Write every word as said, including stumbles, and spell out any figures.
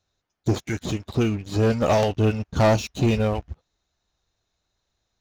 Districts include Zen, Alden, Koshkeno.